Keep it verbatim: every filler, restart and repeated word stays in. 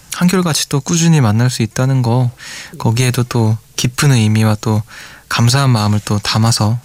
한결같이 또 꾸준히 만날 수 있다는 거, 거기에도 또 깊은 의미와 또 감사한 마음을 또 담아서